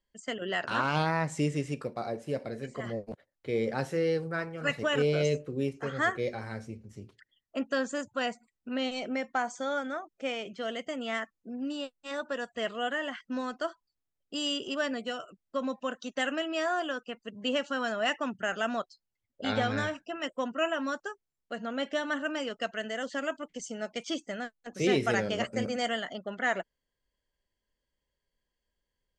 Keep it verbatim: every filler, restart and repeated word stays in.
el celular, ¿no? Ah, sí, sí, sí, copa- sí, O aparecen sea, como que hace un año no sé qué, recuerdos. tuviste no sé Ajá. qué, ajá, sí, sí, sí. Entonces, pues me, me pasó, ¿no? Que yo le tenía miedo, pero terror a las motos. Y, y bueno, yo como por quitarme el miedo, lo que p- dije fue, bueno, voy a comprar la moto. Y ya una vez Ajá. que me compro la moto, pues no me queda más remedio que aprender a usarla porque si no, qué chiste, ¿no? Entonces, Sí, sí, ¿para no, qué no, gasté el no. dinero en, la- en comprarla?